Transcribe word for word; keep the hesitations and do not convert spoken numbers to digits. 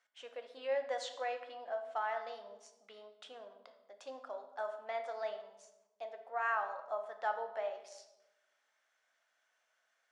She could hear the scraping of violins being tuned, the tinkle of mandolins, and the growl of a double bass.